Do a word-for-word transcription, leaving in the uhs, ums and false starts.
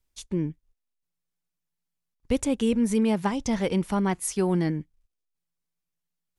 Bitte geben Sie mir weitere Informationen.